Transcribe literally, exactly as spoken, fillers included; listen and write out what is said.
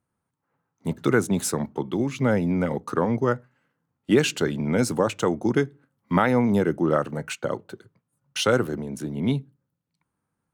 Niektóre z nich są podłużne, inne okrągłe, jeszcze inne, zwłaszcza u góry, mają nieregularne kształty. Przerwy między nimi